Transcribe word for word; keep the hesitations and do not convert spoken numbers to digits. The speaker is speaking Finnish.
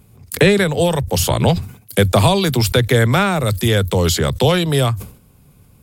Eilen Orpo sanoi, että hallitus tekee määrätietoisia toimia